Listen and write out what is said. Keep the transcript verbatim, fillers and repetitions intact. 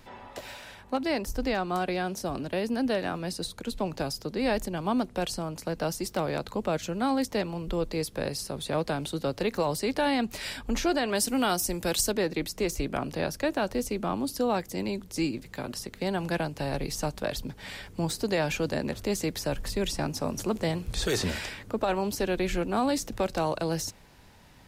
Labdien, studijā Mārija Ansone. Reiz nedēļā mēs uz Kruspunktā studiju aicinām amatpersonas, lai tās iztaujātu kopā ar žurnālistiem un dot iespējas savus jautājumus uzdot arī klausītājiem. Un šodien mēs runāsim par sabiedrības tiesībām, tajā skaitā tiesībām uz cilvēku cienīgu dzīvi, kādas ikvienam garantē arī Satversme. Mūsu studijā šodien ir tiesības sargs Juris Jansons. Labdien! Sveicināt! Kopā ar mums ir arī žurnālisti portāla L S.